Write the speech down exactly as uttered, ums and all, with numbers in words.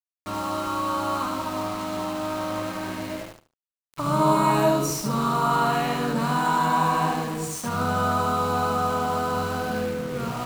I'll smile at sorrow.